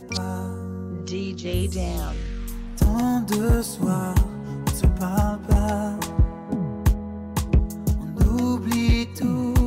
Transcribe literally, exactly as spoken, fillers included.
D J Damn. Tant de soirs, on se parle pas, on oublie tout.